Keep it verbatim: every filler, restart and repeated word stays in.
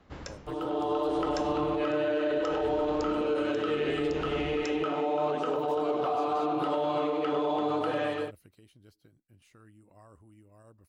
Just to ensure you are who you are